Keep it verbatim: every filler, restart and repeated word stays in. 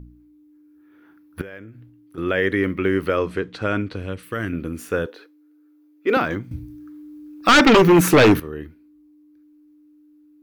Then the lady in blue velvet turned to her friend and said, "You know, I believe in slavery."